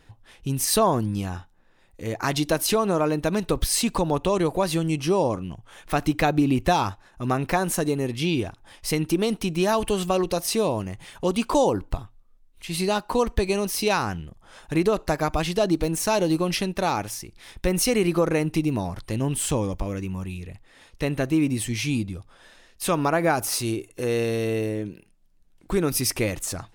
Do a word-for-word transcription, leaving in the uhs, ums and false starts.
insonnia, eh, agitazione o rallentamento psicomotorio quasi ogni giorno, faticabilità, mancanza di energia, sentimenti di autosvalutazione o di colpa. Ci si dà colpe che non si hanno, ridotta capacità di pensare o di concentrarsi, pensieri ricorrenti di morte, non solo paura di morire, tentativi di suicidio. Insomma, ragazzi, eh, qui non si scherza.